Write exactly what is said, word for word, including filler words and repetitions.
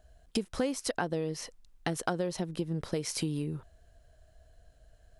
Give place to others as others have given place to you.